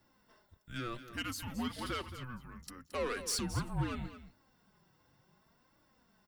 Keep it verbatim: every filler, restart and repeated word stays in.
Yeah, hit us with what, what happened to River Run, Zach? Alright, so River Run...